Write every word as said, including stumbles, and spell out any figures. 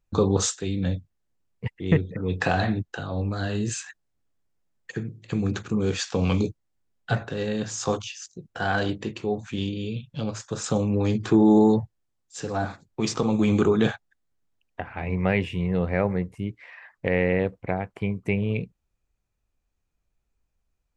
nunca gostei, né? De comer carne e tal, mas é, é muito pro meu estômago. Até só de escutar e ter que ouvir é uma situação muito, sei lá, o estômago embrulha. Ah, imagino, realmente é para quem tem